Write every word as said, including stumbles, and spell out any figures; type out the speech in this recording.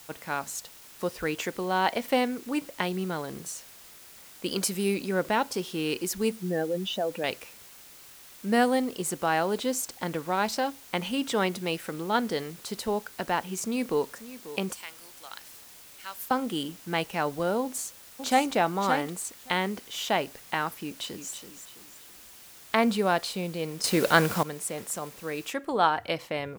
podcast for three R R R F M with Amy Mullins. The interview you're about to hear is with Merlin Sheldrake. Merlin is a biologist and a writer, and he joined me from London to talk about his new book, new book Entangled Life: How Fungi Make Our Worlds, Change Our Minds, and Shape Our Futures. And you are tuned in to Uncommon Sense on three R R R F M